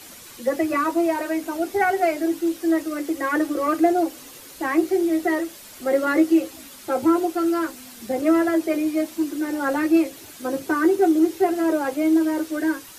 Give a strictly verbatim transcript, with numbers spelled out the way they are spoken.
గత యాభై అరవై సంవత్సరాలుగా ఎదురు చూస్తున్నటువంటి నాలుగు రోడ్లను శాంక్షన్ చేశారు. మరి వారికి సభాముఖంగా ధన్యవాదాలు తెలియజేసుకుంటున్నాను. అలాగే మన స్థానిక మినిస్టర్ గారు అజయన్న గారు కూడా